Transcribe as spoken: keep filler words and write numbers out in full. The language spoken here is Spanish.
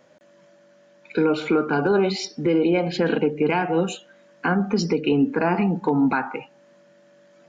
Los flotadores deberían ser retirados antes de que entrara en combate.